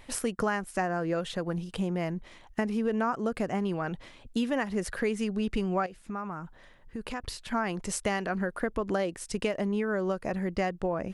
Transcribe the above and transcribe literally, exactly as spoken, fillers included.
He glanced at Alyosha when he came in, and he would not look at anyone, even at his crazy weeping wife, Mama, who kept trying to stand on her crippled legs to get a nearer look at her dead boy.